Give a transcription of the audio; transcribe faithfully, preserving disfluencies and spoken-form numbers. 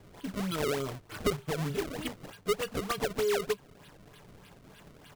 Peut-être pas